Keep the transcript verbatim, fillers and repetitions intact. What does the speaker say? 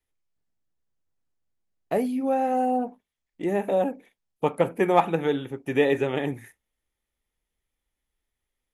ايوه. يا فكرتنا واحنا في ال- في ابتدائي زمان.